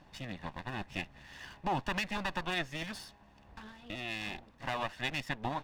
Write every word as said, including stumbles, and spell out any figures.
Bom, também tem o Datador Exílios, é, para o Warframe, isso é bom.